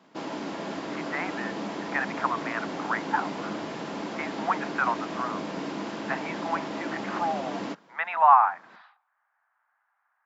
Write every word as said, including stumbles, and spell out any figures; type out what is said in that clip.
See, David is going to become a man of great power. He's going to sit on the throne, and he's going to control many lives.